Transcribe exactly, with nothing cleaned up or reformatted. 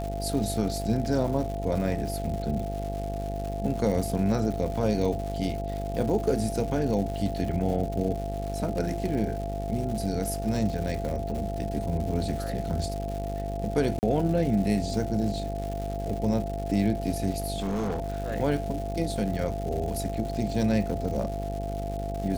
そうです、そうです。全然甘くはないです、本当に。今回はそのなぜかパイが大きい。いや、僕は実はパイが大きいというよりも、こう、参加できる人数が少ないんじゃないかなと思っていて、このプロジェクトに関して。やっぱりこうオンラインで自宅でじ行っているっていう性質上、はい。あまりコミュニケーションにはこう積極的じゃない方が優